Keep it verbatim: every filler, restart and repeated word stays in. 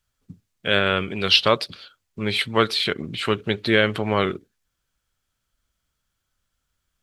ähm, in der Stadt. Und ich wollte, ich, ich wollte mit dir einfach mal